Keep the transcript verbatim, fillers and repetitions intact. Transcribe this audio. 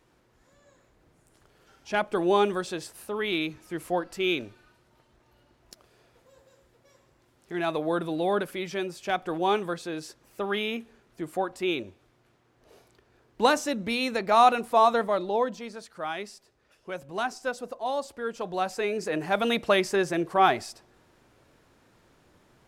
chapter one, verses three through fourteen. Hear now the word of the Lord, Ephesians chapter one, verses three through fourteen. Blessed be the God and Father of our Lord Jesus Christ, who hath blessed us with all spiritual blessings in heavenly places in Christ,